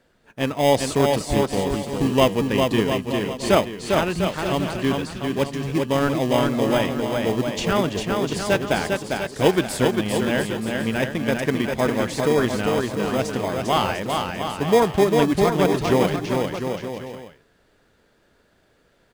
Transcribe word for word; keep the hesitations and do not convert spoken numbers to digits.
and all and sorts all of people who love what they, love do. What they do. So, so, how did he come to do this? What did he learn along the way? What were the challenges? What were the setbacks? COVID certainly in there. I mean, I think that's going to be part of our stories now for the rest of our lives. But more importantly, we talk about the joy.